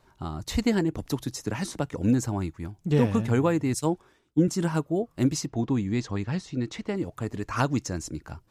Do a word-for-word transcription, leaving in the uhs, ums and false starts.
아, 최대한의 법적 조치들을 할 수밖에 없는 상황이고요. 예. 또 그 결과에 대해서 인지를 하고 엠비씨 보도 이후에 저희가 할 수 있는 최대한의 역할들을 다 하고 있지 않습니까?